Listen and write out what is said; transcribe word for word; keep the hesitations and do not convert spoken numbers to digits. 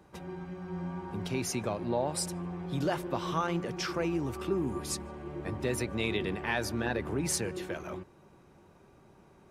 In case he got lost, he left behind a trail of clues and designated an asthmatic research fellow.